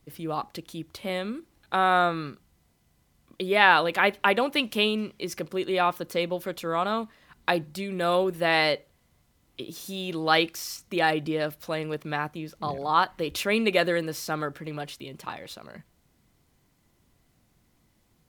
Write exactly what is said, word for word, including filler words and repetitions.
if you opt to keep Tim. Um, yeah, like, I, I don't think Kane is completely off the table for Toronto. I do know that he likes the idea of playing with Matthews a yeah. lot. They trained together in the summer, pretty much the entire summer.